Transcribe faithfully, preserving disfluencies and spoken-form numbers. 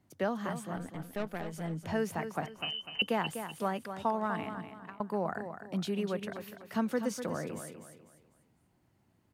Bill Haslam and Phil Bredesen pose that question. Guests like Paul Ryan, Al Gore, and Judy Woodruff come for the stories